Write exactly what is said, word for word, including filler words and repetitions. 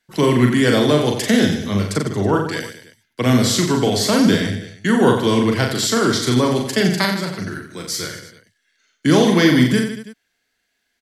workload would be at a level ten on a typical workday. But on a Super Bowl Sunday, your workload would have to surge to level ten times one hundred, let's say. The old way we did